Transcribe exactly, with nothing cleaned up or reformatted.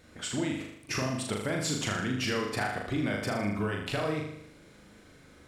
Next week, Trump's defense attorney, Joe Tacopina, telling Greg Kelly